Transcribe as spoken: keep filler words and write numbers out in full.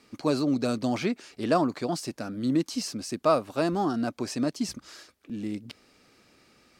poison ou d'un danger. Et là, en l'occurrence, c'est un mimétisme, c'est pas vraiment un aposématisme. Les